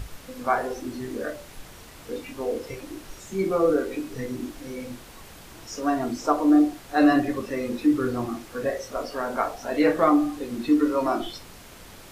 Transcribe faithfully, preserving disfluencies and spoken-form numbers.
divide this into there. There's people taking placebo, there's people taking a selenium supplement, and then people taking two Brazil nuts per day. So that's where I've got this idea from, taking two Brazil nuts